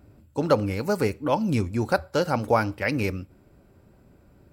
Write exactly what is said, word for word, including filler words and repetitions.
cũng đồng nghĩa với việc đón nhiều du khách tới tham quan trải nghiệm.